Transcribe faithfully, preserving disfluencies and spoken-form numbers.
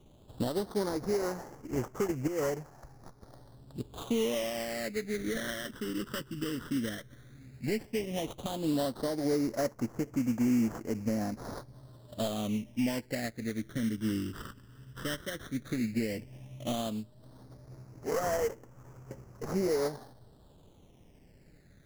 Now this one right here is pretty good. Yeah, yeah, it looks like you don't see that. This thing has timing marks all the way up to fifty degrees advance, um, marked off at every ten degrees. So that's actually pretty good. Um, right here,